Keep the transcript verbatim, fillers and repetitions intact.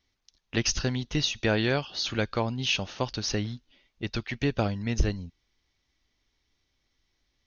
L'extrémité supérieure, sous la corniche en forte saillie, est occupée par une mezzanine.